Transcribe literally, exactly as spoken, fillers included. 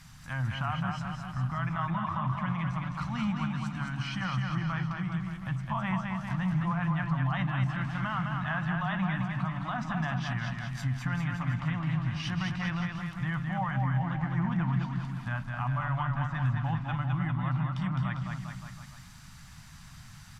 Erev Shabbos, regarding the halacha of turning it from a kli when it's the share of three by three, it's poised, and then you go ahead and you have to light it a certain amount, and as you're lighting it, it's becoming less than that share. So you're turning it from a keli to a shibrei keli. Therefore, if you hold like a Yehuda, which that Amar wanted to say that both of them agree, but like